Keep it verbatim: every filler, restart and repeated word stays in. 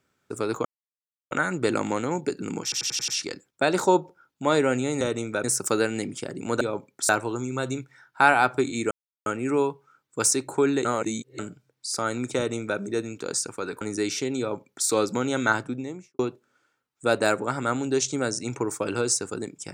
استفاده کنن بلا مانع و بدون مشکل. ولی خب ما ایرانی‌ها داریم و استفاده رو نمی‌کردیم. ما در واقع می‌اومدیم هر اپ ایرانی رو واسه کل ایران ساین می‌کردیم و میدادیم تا استفاده کنیم. ارگانیزیشن یا سازمانی هم محدود نمی‌شد و در واقع هممون داشتیم از این پروفایل‌ها استفاده می‌کردیم.